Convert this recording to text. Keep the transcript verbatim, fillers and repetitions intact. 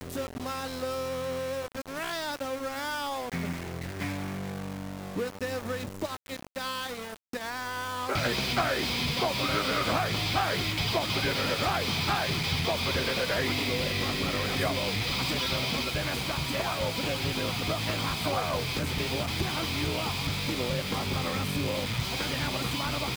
took my love and ran around with every fucking guy in town. Hey, hey, hey, hey, hey, hey, I said it on the damn stop, yeah. Oh, for them living on the broken hospital. There's people up down you up. People live from around school. I got the hammer to slide of a